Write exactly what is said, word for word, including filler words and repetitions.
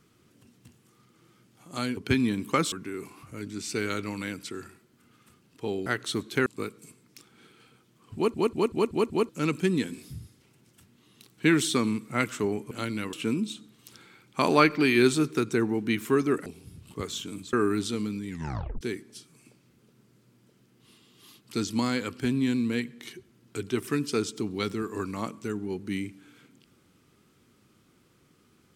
I opinion question or do. I just say I don't answer poll acts of terror. But what, what, what, what, what, what an opinion. Here's some actual I know questions. How likely is it that there will be further questions? Terrorism in the United States. Does my opinion make a difference as to whether or not there will be